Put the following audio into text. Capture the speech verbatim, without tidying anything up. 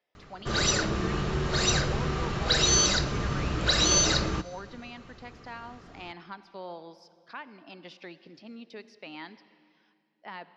twenty more demand for textiles, and Huntsville's cotton industry continued to expand. Uh,